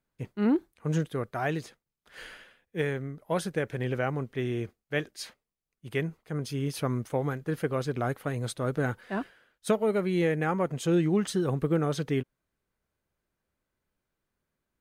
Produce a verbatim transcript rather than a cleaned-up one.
Mm. Hun synes, det var dejligt. Øhm, også da Pernille Vermund blev valgt igen, kan man sige, som formand. Det fik også et like fra Inger Støjberg. Ja. Så rykker vi nærmere den søde juletid, og hun begynder også at dele